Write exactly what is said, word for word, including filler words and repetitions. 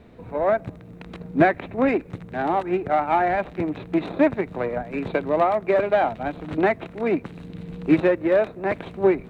For it next week. Now, he, uh, I asked him specifically. Uh, he said, well, I'll get it out. I said, next week. He said, yes, next week.